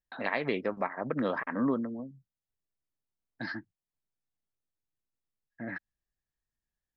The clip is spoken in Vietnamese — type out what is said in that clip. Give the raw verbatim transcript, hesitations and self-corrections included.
Gái về cho bà bất ngờ hẳn luôn đúng không?